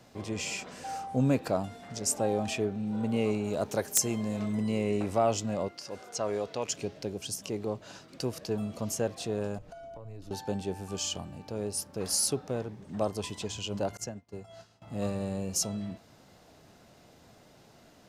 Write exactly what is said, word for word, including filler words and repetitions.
Gdzieś umyka, że staje on się mniej atrakcyjny, mniej ważny od, od całej otoczki, od tego wszystkiego. Tu w tym koncercie Pan Jezus będzie wywyższony i to jest, to jest super. Bardzo się cieszę, że te akcenty e, są